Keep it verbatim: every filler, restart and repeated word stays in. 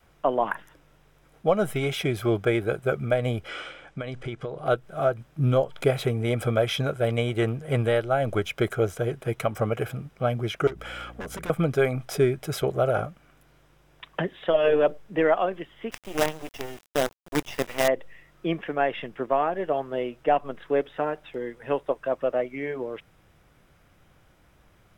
a life. One of the issues will be that, that many many people are, are not getting the information that they need in, in their language because they, they come from a different language group. What's the government doing to, to sort that out? So uh, there are over sixty languages uh, which have had information provided on the government's website through health dot gov dot a u or